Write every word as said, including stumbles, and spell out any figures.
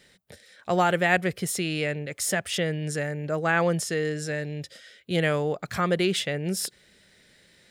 a lot of advocacy and exceptions and allowances and, you know, accommodations.